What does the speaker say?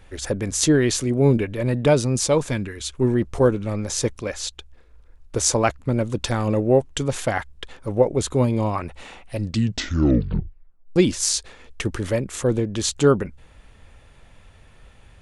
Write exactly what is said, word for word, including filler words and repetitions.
had been seriously wounded, and a dozen Southenders were reported on the sick list. The selectmen of the town awoke to the fact of what was going on and detailed police to prevent further disturbance.